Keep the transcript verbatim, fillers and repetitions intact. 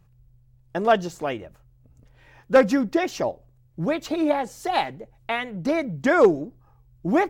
and legislative. The judicial, which he has said and did do with